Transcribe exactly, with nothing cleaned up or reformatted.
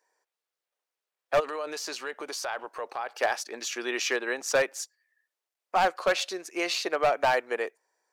Hello everyone, this is Rick with the CyberPro Podcast. Industry leaders share their insights. Five questions-ish in about nine minutes.